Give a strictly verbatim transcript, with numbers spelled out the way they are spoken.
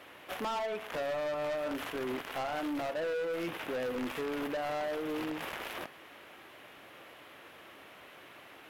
My country, I'm not ashamed to die.